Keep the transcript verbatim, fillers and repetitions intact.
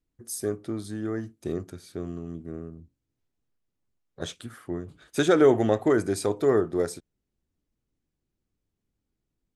oitocentos e oitenta, se eu não me engano. Acho que foi. Você já leu alguma coisa desse autor, do S?